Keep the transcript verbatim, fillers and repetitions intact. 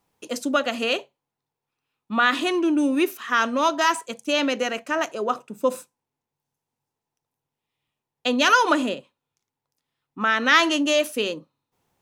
e subaka he ma hendu ndu wif ha nogas e temedere kala e waktu fof. E nyalawma he ma nange nge feeñ